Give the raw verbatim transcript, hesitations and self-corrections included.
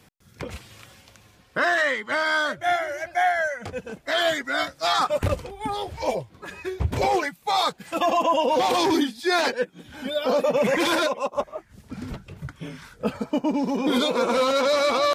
Hey, man! Hey, man! Hey, man! Ah! Oh, oh. Holy fuck! Oh. Holy shit!